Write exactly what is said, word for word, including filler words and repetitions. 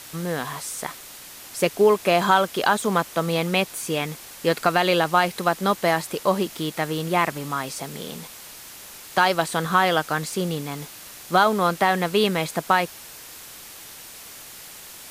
myöhässä. Se kulkee halki asumattomien metsien, jotka välillä vaihtuvat nopeasti ohikiitäviin järvimaisemiin. Taivas on hailakan sininen. Vaunu on täynnä viimeistä paikkaa.